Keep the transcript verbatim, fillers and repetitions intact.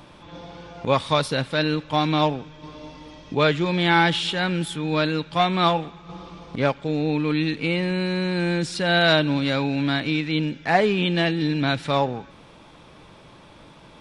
وخسف القمر وجمع الشمس والقمر يقول الإنسان يومئذ أين المفر